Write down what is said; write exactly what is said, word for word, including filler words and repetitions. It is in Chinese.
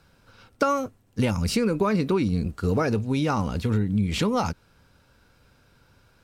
当两性的关系都已经格外的不一样了，就是女生啊